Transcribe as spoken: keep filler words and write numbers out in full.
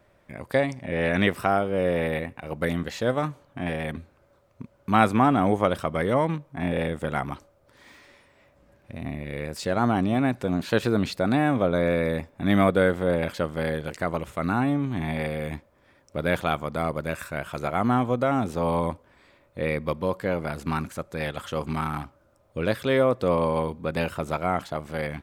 אוקיי, אני אבחר ארבעים ושבע. מה הזמן האהוב עליך ביום ולמה? אז שאלה מעניינת, אני חושב שזה משתנה, אבל אני מאוד אוהב עכשיו לרכב על אופניים, בדרך לעבודה או בדרך חזרה מהעבודה, אז או בבוקר והזמן קצת לחשוב מה הולך להיות, או בדרך חזרה עכשיו